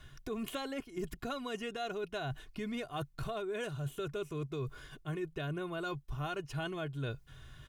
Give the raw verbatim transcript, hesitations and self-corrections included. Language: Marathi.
तुमचा लेख इतका मजेदार होता की मी अख्खा वेळ हसतच होतो आणि त्यानं मला फार छान वाटलं.